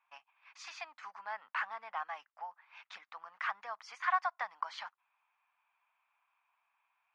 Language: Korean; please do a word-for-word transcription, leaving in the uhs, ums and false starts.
시신 두 구만 방 안에 남아있고 길동은 간데 없이 사라졌다는 것이었.